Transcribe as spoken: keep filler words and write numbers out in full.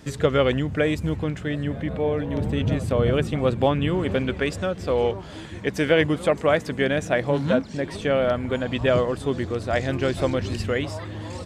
Discover a new place, new country, new people, new stages, so everything was brand new, even the pace note, so it's a very good surprise, to be honest. I hope mm-hmm. that next year I'm gonna be there also because I enjoy so much this race.